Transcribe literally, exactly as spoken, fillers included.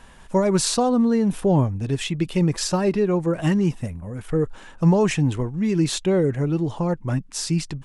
For I was solemnly informed that if she became excited over anything, or if her emotions were really stirred, her little heart might cease to